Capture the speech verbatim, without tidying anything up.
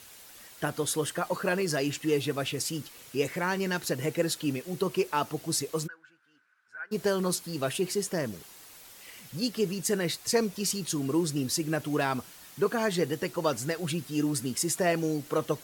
Tato složka ochrany zajišťuje, že vaše síť je chráněna před hackerskými útoky a pokusy o zneužití zranitelností vašich systémů. Díky více než třem tisícům různým signaturám dokáže detekovat zneužití různých systémů, protokolů